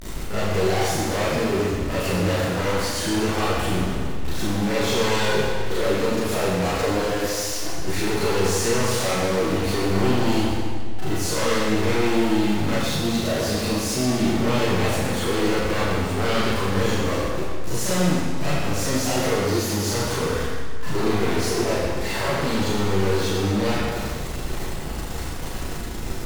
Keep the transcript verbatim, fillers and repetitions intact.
Um, the last thing I think from that was to how to, to measure, to identify bottlenecks. If you look at a sales funnel, you can really, it's already very much digitized. You can see where the message where you're going, where the conversion rate. The same, the same cycle exists in software. Delivery, so that helping generation, map